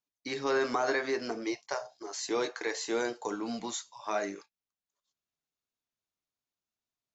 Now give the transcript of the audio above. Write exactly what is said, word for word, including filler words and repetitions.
Hijo de madre vietnamita, nació y creció en Columbus, Ohio.